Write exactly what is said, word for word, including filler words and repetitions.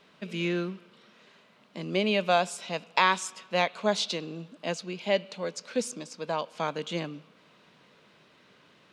of you and many of us have asked that question as we head towards Christmas without Father Jim.